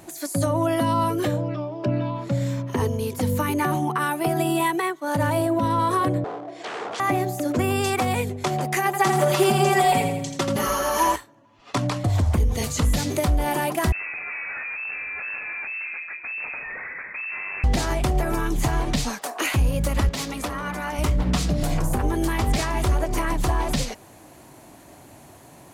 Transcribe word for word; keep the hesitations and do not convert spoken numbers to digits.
For so long, I need to find out who I really am and what I want. I am still bleeding, the cuts are still healing. Nah, and that's just something that I got. Die at the wrong time. Fuck, I hate that our timing's not right. Summer night skies, how the time flies.